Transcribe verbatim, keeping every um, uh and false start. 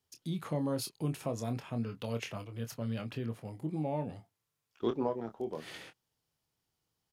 E-Commerce und Versandhandel Deutschland und jetzt bei mir am Telefon. Guten Morgen. Guten Morgen, Herr Kober.